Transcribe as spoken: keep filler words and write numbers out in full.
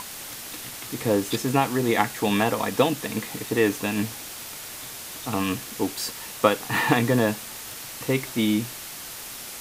because this is not really actual metal, I don't think. If it is, then, um, oops. But I'm gonna take the